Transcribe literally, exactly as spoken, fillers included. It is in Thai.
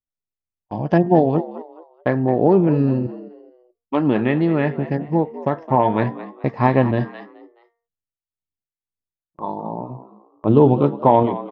อ๋อแตงโมแตงโมโอ้ยมันมันเหมือนในนี่ไหมคล้ายๆพวกฟักทองไหมคล้ายๆกันไหมอ๋ออ๋อลูกมันก็กองอยู่